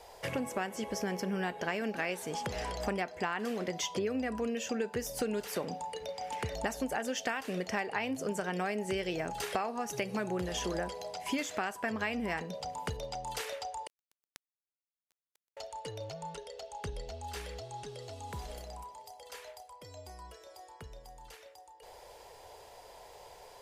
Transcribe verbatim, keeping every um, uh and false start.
achtundzwanzig bis neunzehnhundertdreiunddreißig, von der Planung und Entstehung der Bundesschule bis zur Nutzung. Lasst uns also starten mit Teil eins unserer neuen Serie Bauhaus Denkmal Bundesschule. Viel Spaß beim Reinhören!